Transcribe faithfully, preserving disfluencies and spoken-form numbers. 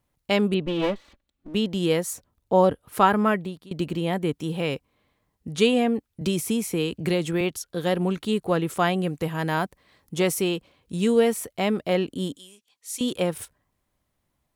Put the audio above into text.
M B B S, B D S और pharma D की डिग्रियां देती है। जे एम डी सी से ग्रेजुएट्स गैर मुल्की क्वालिफ़ाइंग इम्तिहानात जैसे U S M L E ई सी एफ़